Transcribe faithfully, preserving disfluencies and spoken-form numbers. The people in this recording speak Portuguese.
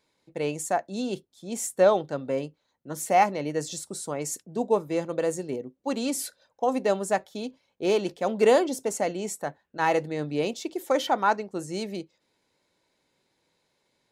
imprensa e que estão também no cerne ali das discussões do governo brasileiro. Por isso, convidamos aqui ele, que é um grande especialista na área do meio ambiente e que foi chamado, inclusive,